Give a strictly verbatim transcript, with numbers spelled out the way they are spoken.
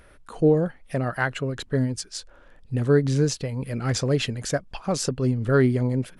core in our actual experiences, never existing in isolation except possibly in very young infants.